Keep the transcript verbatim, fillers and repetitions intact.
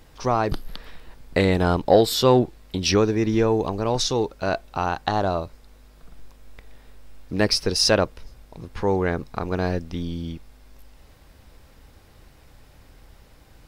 subscribe, and um, also enjoy the video. I'm gonna also uh, uh, add a next to the setup of the program. I'm gonna add the